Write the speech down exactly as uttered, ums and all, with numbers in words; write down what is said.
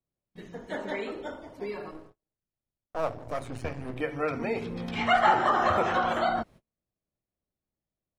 The three? Three of them. Oh, I thought you were saying you were getting rid of me.